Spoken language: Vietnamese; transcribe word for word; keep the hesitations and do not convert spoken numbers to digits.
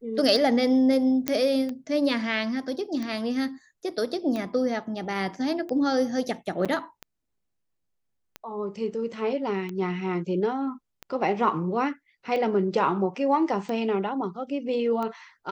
Tôi nghĩ là nên nên thuê thuê nhà hàng ha, tổ chức nhà hàng đi ha, chứ tổ chức nhà tôi hoặc nhà bà tôi thấy nó cũng hơi hơi chật chội đó. Ồ, thì tôi thấy là nhà hàng thì nó có vẻ rộng quá, hay là mình chọn một cái quán cà phê nào đó mà có cái view